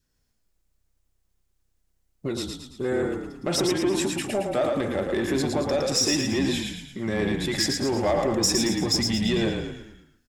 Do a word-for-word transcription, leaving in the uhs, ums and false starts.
Mas, é, mas também fez um tipo de contrato, né, cara? Ele fez um contrato de seis meses, né? Ele tinha que se provar para ver se ele conseguiria